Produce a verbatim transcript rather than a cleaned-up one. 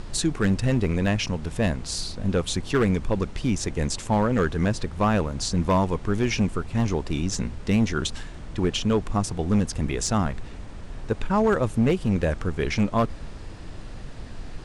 superintending the national defense and of securing the public peace against foreign or domestic violence involve a provision for casualties and dangers to which no possible limits can be assigned. The power of making that provision ought